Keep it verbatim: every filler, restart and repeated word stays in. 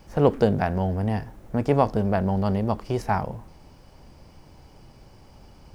สรุปตื่นแปดโมงปะเนี่ยเมื่อกี้บอกตื่นแปดโมงตอนนี้บอกขี้เศร้า